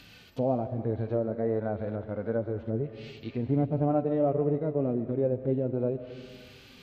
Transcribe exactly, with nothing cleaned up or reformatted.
toda la gente que se ha echado en la calle en las, en las carreteras de Euskadi, y que encima esta semana tenía la rúbrica con la victoria de Pello antes de ahí.